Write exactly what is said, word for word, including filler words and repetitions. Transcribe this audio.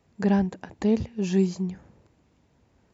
гранд отель жизнь